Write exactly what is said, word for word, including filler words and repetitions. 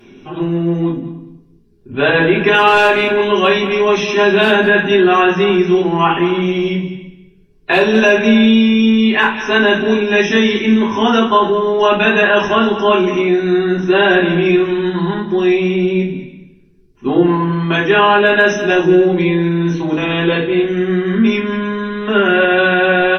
ذلك عالم الغيب والشهادة العزيز الرحيم الذي أحسن كل شيء خلقه وبدأ خلق الإنسان من طين ثم جعل نسله من سلالة من ماء